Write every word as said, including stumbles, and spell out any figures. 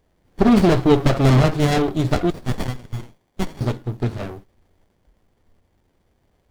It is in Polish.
Próżno chłopak namawiał i za usta zakopywał.